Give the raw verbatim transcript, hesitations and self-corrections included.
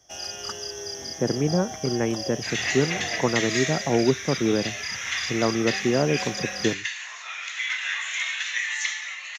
Termina en la intersección con Avenida Augusto Rivera, en la Universidad de Concepción.